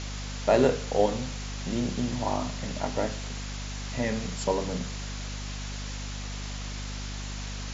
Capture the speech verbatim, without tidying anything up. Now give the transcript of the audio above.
Violet Oon, Linn In Hua, and Abraham Solomon.